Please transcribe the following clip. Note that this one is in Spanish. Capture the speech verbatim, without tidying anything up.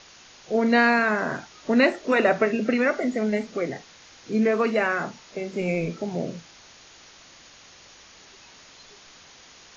una, una escuela, pero primero pensé en una escuela y luego ya pensé como